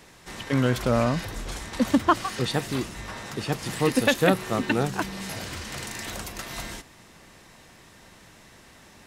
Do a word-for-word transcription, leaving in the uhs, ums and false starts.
Ich bin gleich da. Ich hab die, ich hab die voll zerstört gerade, ne?